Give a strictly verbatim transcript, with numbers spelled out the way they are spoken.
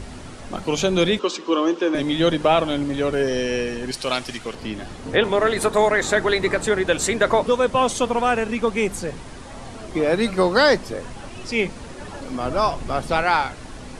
Ma conoscendo Enrico sicuramente nei migliori bar o nei migliori ristoranti di Cortina. Il moralizzatore segue le indicazioni del sindaco. Dove posso trovare Enrico Ghezze? Enrico Ghezze? Sì. Ma no, ma sarà